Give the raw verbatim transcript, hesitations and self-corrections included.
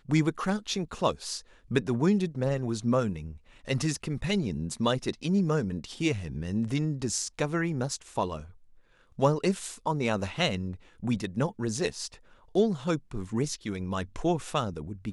We were crouching close, but the wounded man was moaning, and his companions might at any moment hear him, and then discovery must follow. While if, on the other hand, we did not resist, all hope of rescuing my poor father would be